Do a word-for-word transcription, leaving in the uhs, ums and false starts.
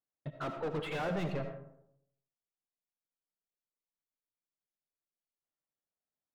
आपको कुछ याद है क्या?